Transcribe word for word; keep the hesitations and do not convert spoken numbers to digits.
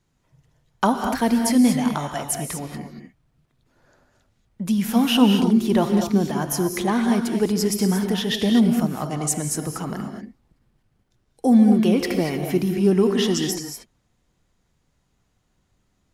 Auch traditionelle Arbeitsmethoden. Die Forschung dient jedoch nicht nur dazu, Klarheit über die systematische Stellung von Organismen zu bekommen. Um Geldquellen für die biologische Systematik